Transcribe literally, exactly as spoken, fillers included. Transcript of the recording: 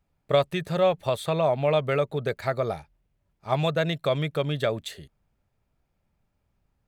ପ୍ରତିଥର ଫସଲ ଅମଳ ବେଳକୁ ଦେଖାଗଲା, ଆମଦାନୀ କମି କମି ଯାଉଛି ।